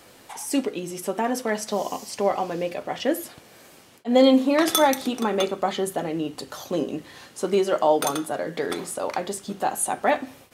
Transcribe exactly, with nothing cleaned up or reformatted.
super easy. So that is where I still store all my makeup brushes. And then in here is where I keep my makeup brushes that I need to clean. So these are all ones that are dirty, so I just keep that separate.